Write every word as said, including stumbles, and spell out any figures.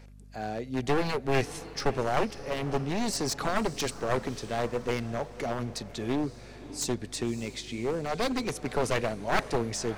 Uh, you're doing it with Triple Eight, and the news has kind of just broken today that they're not going to do Super two next year, and I don't think it's because they don't like doing Super